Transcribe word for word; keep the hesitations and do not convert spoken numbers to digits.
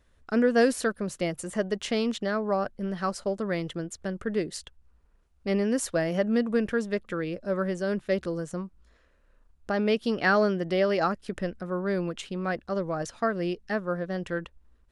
Under those circumstances had the change now wrought in the household arrangements been produced, and in this way had Midwinter's victory over his own fatalism, by making Allan the daily occupant of a room which he might otherwise hardly ever have entered,